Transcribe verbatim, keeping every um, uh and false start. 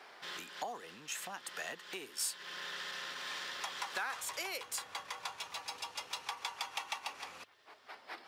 The orange flatbed is. That's it!